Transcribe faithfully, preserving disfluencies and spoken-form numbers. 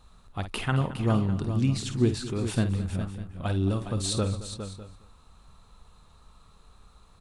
I cannot run the least risk of offending her. I love her so.